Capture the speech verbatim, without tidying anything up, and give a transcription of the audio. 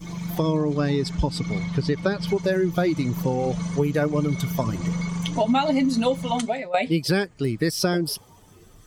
far away as possible, because if that's what they're invading for, we don't want them to find it. Well, Malahim's an awful long way away. Exactly. This sounds